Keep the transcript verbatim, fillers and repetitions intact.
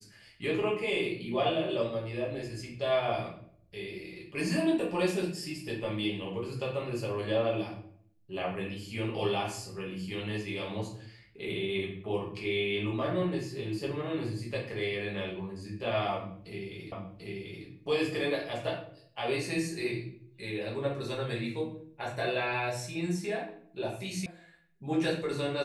Yo creo que igual la, la humanidad necesita, eh, precisamente por eso existe también, ¿no? Por eso está tan desarrollada la, la religión o las religiones, digamos, eh, porque el humano, nece- el ser humano necesita creer en algo, necesita, eh, eh, puedes creer hasta, a veces, eh, eh, alguna persona me dijo, hasta la ciencia, la física, muchas personas